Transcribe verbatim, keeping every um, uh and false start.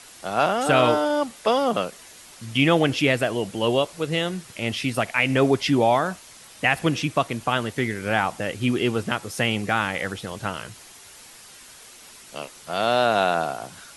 Ah, so, fuck. Do you know when she has that little blow up with him and she's like, I know what you are? That's when she fucking finally figured it out that he it was not the same guy every single time. Ah. Uh, uh.